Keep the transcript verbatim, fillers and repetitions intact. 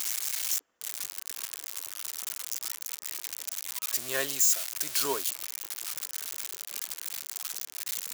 Ты не Алиса, ты Джой.